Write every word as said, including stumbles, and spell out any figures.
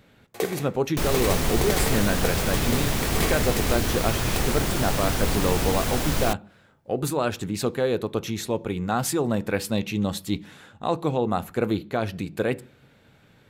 Keby sme počítali len objasnené trestné činy, vychádza to tak, že až štvrtina páchateľov bola opitá. Obzvlášť vysoké je toto číslo pri násilnej trestnej činnosti. Alkohol má v krvi každý treť.